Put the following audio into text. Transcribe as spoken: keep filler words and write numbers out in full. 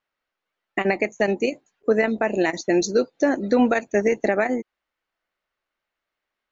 En aquest sentit, podem parlar sens dubte d'un vertader treball.